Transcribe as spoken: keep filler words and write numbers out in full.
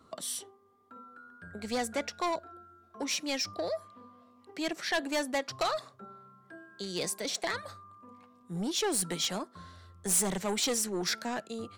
Gwiazdeczko uśmieszku? Pierwsza gwiazdeczko? Jesteś tam? Misio Zbysio zerwał się z łóżka i